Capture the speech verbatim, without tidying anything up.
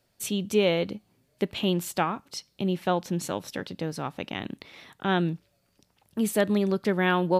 he did, the pain stopped and he felt himself start to doze off again. Um, he suddenly looked around, woke